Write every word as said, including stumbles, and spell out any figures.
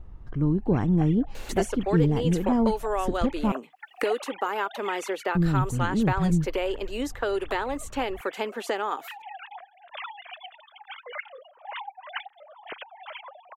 Lối của anh ấy đã kịp để lại nỗi đau, sự thất vọng. Go to bioptimizers dot com slash balance today and use code balance ten for ten percent off.